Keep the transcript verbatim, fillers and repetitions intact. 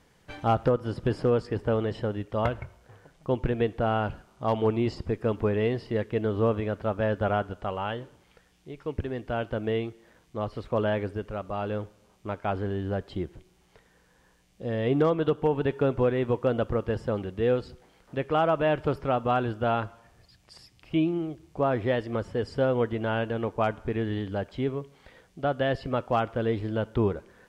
a todas as pessoas que estão neste auditório, cumprimentar ao munícipe campoerense e a quem nos ouvem através da Rádio Atalaia, e cumprimentar também nossos colegas de trabalho na Casa Legislativa. É, em nome do povo de Camporém, invocando a proteção de Deus, declaro abertos os trabalhos da quinquagésima sessão ordinária no quarto período legislativo da décima quarta legislatura.